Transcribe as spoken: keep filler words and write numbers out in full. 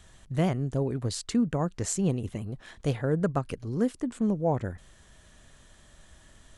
Then, though it was too dark to see anything, they heard the bucket lifted from the water.